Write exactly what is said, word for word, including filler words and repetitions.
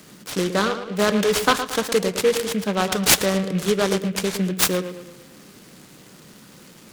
Pfleger werden durch Fachkräfte der kirchlichen Verwaltungsstellen im jeweiligen Kirchenbezirk